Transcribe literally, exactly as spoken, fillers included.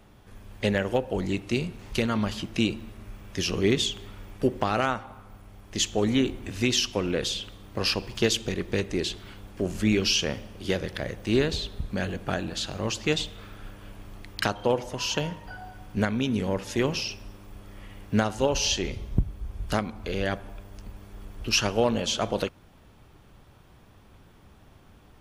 ενεργό πολίτη και ένα μαχητή της ζωής που παρά τις πολύ δύσκολες προσωπικές περιπέτειες που βίωσε για δεκαετίες με αλλεπάλληλες αρρώστιες, κατόρθωσε να μείνει όρθιος, να δώσει τα, ε, τους αγώνες από τα